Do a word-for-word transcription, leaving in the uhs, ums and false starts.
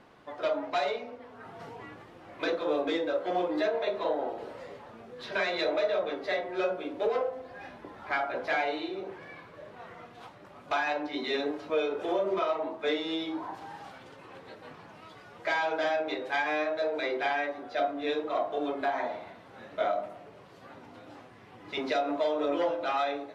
trầm bay mấy cô ở bên là buồn chắc mấy cô này giờ mấy giờ mình tranh lên bị bốn hạt ở cháy bàn chỉ dựng phơi bốn mong vì cao đang biệt tha đang bày ta thì châm dưỡng có buồn đài và trình châm con được luôn đòi